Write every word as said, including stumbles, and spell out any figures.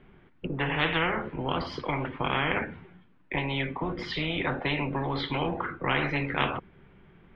The header was on fire, and you could see a thin blue smoke rising up.